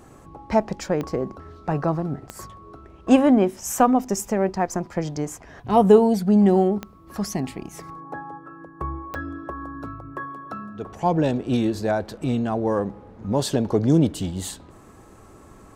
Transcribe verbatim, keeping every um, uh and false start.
perpetrated by governments, even if some of the stereotypes and prejudice are those we know for centuries. The problem is that in our Muslim communities,